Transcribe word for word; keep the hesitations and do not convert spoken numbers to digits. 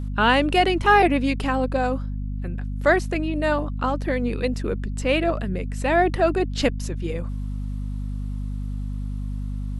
I'm getting tired of you, Calico. And the first thing you know, I'll turn you into a potato and make Saratoga chips of you.